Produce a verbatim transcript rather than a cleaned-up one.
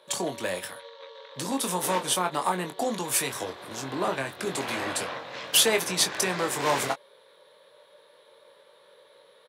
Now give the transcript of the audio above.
Het grondleger. De route van Valkenswaard naar Arnhem komt door Veghel. Dat is een belangrijk punt op die route. Op zeventien september veroverde